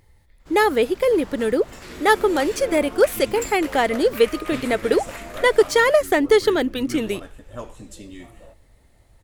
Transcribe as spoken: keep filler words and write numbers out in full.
నా వెహికల్ నిపుణుడు నాకు మంచి ధరకు సెకండ్ హ్యాండ్ కారుని వెతికి పెట్టినప్పుడు నాకు చాలా సంతోషం అనిపించింది.